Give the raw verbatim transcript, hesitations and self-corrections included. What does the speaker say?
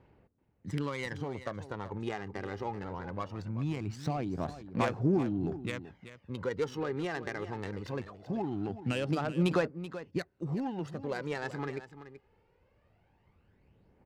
Silloin ei edes ollut tämmöistä sanaa kuin mielenterveysongelmainen, vaan se oli se mielisairas tai hullu. Jep. Niin kuin, että jos sulla oli mielenterveysongelmia, niin se oli hullu. No jos Ni, vähän... Niin kuin, että, ja hullusta tulee mieleen semmoinen...